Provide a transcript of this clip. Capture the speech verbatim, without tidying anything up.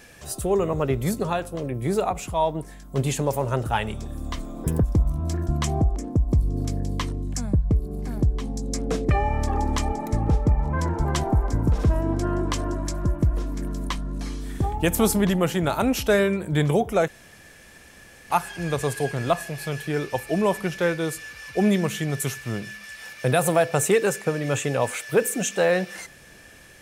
Pistole nochmal die Düsenhalterung und die Düse abschrauben und die schon mal von Hand reinigen. Jetzt müssen wir die Maschine anstellen, den Druck gleich achten, dass das Druckentlastungsventil auf Umlauf gestellt ist, um die Maschine zu spülen. Wenn das soweit passiert ist, können wir die Maschine auf Spritzen stellen.